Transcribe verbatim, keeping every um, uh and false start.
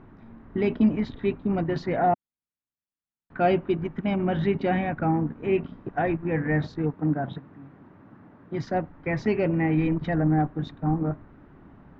लेकिन इस ट्रिक की मदद से आप स्काइप के जितने मर्जी चाहें अकाउंट एक ही आईपी एड्रेस से ओपन कर सकते हैं। ये सब कैसे करना है ये इंशाल्लाह मैं आपको सिखाऊंगा।